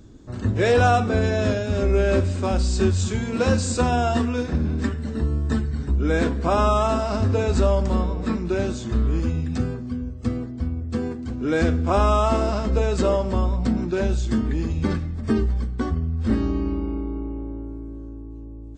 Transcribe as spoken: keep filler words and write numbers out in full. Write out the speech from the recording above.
Et la mer efface sur les sables les pas des amants désunis, les pas des amants désunis.